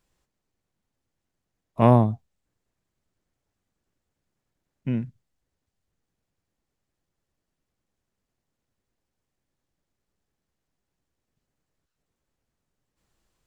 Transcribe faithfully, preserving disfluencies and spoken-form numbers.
اه. مم.